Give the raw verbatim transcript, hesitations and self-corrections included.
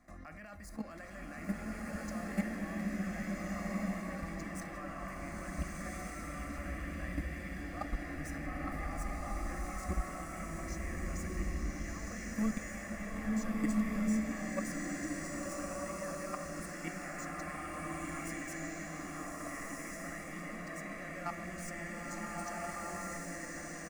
अगर आप इसको अलग अलग लाइफ में करना चाहते हैं तो इसके बाद आपको